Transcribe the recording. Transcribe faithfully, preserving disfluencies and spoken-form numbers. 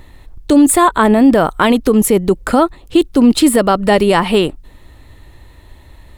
तुमचा आनंद आणि तुमचे दुःख ही तुमची जबाबदारी आहे.